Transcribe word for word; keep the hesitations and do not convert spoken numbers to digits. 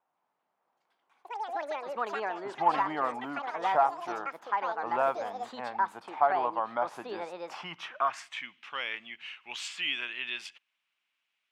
This morning we are in Luke, morning we are in Luke chapter eleven, and the title of our message is Teach Us to Pray, and you will see that it is